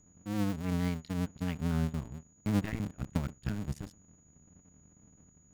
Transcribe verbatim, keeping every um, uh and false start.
something that we need to take note of in getting a quote. So this is